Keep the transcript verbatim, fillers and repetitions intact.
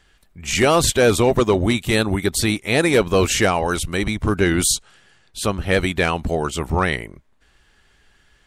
just as over the weekend we could see any of those showers maybe produce some heavy downpours of rain.